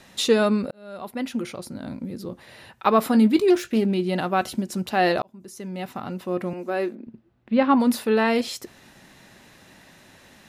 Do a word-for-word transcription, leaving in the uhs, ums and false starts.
Schirm äh, auf Menschen geschossen irgendwie so. Aber von den Videospielmedien erwarte ich mir zum Teil auch ein bisschen mehr Verantwortung, weil wir haben uns vielleicht